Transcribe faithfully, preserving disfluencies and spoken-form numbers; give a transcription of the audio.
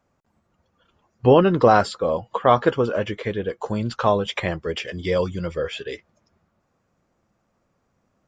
Born in Glasgow, Crockett was educated at Queen's College, Cambridge and Yale University.